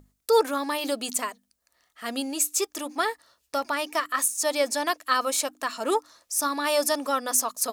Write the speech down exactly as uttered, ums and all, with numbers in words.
कस्तो रमाइलो विचार! हामी निश्चित रूपमा तपाईँका आश्चर्यजनक आवश्यकताहरू समायोजन गर्न सक्छौँ।